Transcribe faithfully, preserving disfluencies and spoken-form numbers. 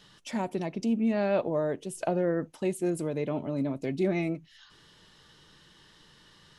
trapped in academia or just other places where they don't really know what they're doing.